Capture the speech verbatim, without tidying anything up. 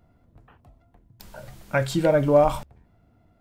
À qui va la gloire?